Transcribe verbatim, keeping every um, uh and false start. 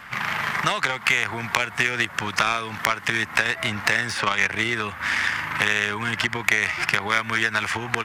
No, creo que es un partido disputado, un partido intenso, aguerrido, eh, un equipo que, que juega muy bien al fútbol.